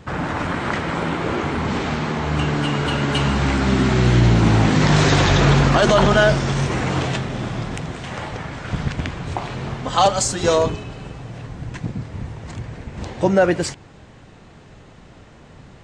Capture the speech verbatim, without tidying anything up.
أيضا هنا محال الصياد قمنا بتسكين